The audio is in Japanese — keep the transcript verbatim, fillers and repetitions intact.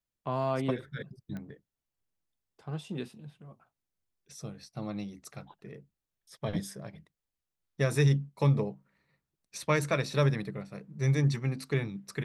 ああ、いいですね。スパイスカレー好きなんで。楽しいですね、それは。そうです。玉ねぎ使って、スパイスあげて。いや、ぜひ今度、スパイスカレー調べてみてください。全然自分で作れる、作